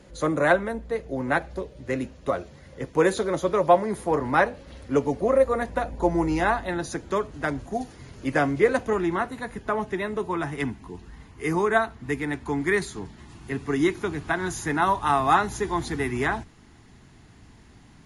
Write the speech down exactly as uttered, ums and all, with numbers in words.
Son realmente un acto delictual. Es por eso que nosotros vamos a informar lo que ocurre con esta comunidad en el sector de Ancud y también las problemáticas que estamos teniendo con las EMCO. Es hora de que en el Congreso el proyecto que está en el Senado avance con celeridad